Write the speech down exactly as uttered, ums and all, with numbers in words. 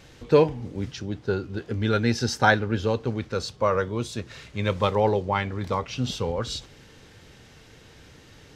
which with the, the Milanese style risotto with asparagus in a Barolo wine reduction sauce.